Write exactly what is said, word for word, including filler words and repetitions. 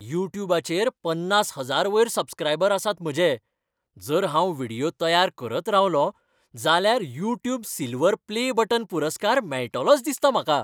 युट्युबाचेर पन्नास हजार वयर सबस्क्रायबर आसात म्हजे. जर हांव व्हिडियो तयार करत रावलों जाल्यार "यूट्यूब सिल्व्हर प्ले बटन" पुरस्कार मेळटलोच दिसता म्हाका.